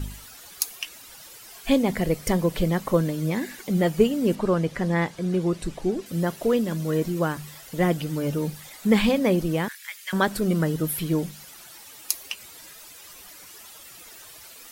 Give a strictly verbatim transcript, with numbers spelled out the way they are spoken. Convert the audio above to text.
Hena ka rectangle kena kona inya na thiini kuronekana ni gutuku na kwina mweri wa rangi mweru na hena iria na matu ni mairu biu.